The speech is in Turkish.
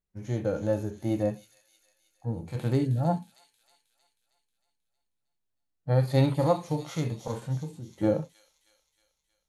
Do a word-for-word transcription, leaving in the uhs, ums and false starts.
Ucuyla lezzetliydi. Hı, kötü değildi ama. Evet, senin kebap çok şeydi. Porsiyon çok büyük diyor.